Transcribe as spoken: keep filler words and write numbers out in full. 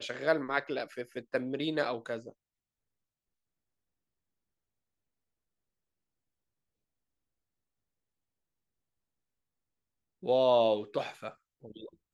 شغال معاك لا في, في التمرينة او كذا. واو تحفة.